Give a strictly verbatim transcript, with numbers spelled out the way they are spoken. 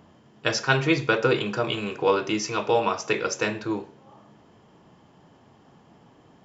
as countries battle income inequality Singapore must take a stand too